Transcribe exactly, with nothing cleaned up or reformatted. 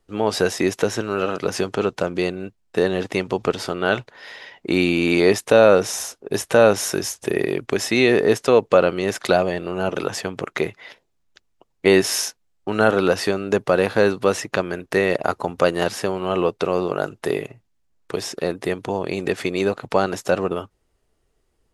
O sea, si estás en una relación, pero también tener tiempo personal. Y estas, estas, este, pues sí, e- esto para mí es clave en una relación porque es una relación de pareja, es básicamente acompañarse uno al otro durante, pues, el tiempo indefinido que puedan estar, ¿verdad?